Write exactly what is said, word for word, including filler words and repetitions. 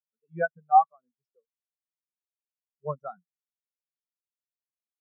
that you have to knock on and just go one time.